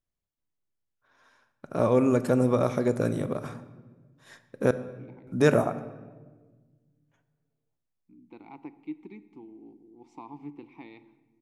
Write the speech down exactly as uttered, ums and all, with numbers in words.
اقول لك انا بقى حاجة تانية بقى. درع. درقعتك كترت و... وصعبت الحياة.